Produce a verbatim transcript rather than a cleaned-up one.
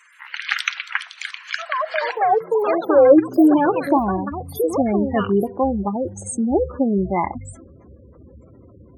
Here's Samantha. She's wearing her beautiful white snow queen dress.